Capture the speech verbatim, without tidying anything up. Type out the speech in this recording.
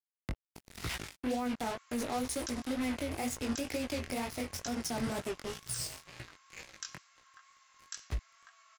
Wanta is also implemented as integrated graphics on some motherboards.